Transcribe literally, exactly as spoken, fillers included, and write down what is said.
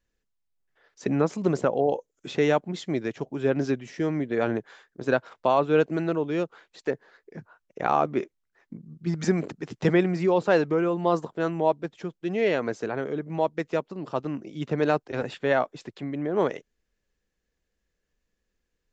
Senin nasıldı mesela, o şey yapmış mıydı? Çok üzerinize düşüyor muydu? Yani mesela bazı öğretmenler oluyor işte, ya abi biz, bizim temelimiz iyi olsaydı böyle olmazdık falan muhabbeti çok dönüyor ya mesela. Hani öyle bir muhabbet yaptın mı? Kadın iyi temel at veya işte kim bilmiyorum ama